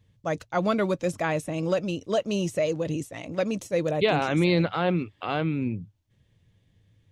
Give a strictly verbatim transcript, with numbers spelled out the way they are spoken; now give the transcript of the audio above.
Like, I wonder what this guy is saying. Let me let me say what he's saying. Let me say what I yeah, think. Yeah, I mean, saying. I'm I'm